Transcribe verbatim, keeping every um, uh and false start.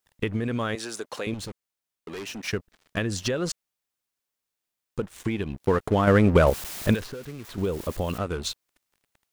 It minimizes the claims of a relationship and is jealous but freedom for acquiring wealth and asserting its will upon others.